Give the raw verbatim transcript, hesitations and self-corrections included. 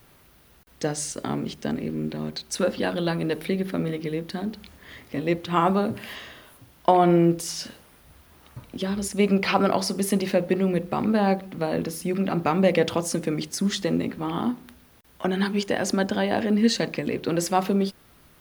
dass ähm, ich dann eben dort zwölf Jahre lang in der Pflegefamilie gelebt, hat, gelebt habe. Und ja, deswegen kam dann auch so ein bisschen die Verbindung mit Bamberg, weil das Jugendamt Bamberg ja trotzdem für mich zuständig war. Und dann habe ich da erstmal drei Jahre in Hirscheid gelebt. Und es war für mich